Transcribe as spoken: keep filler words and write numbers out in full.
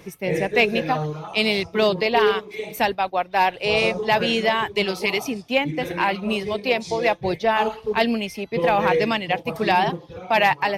asistencia técnica en el pro de la salvaguardar eh, la vida de los seres sintientes, al mismo tiempo de apoyar al municipio y trabajar de manera articulada para